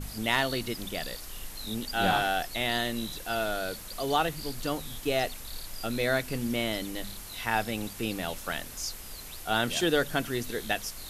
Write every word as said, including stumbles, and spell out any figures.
Natalie didn't get it. Uh, yeah. And uh, a lot of people don't get American men having female friends. Uh, I'm yeah. sure there are countries that are, that's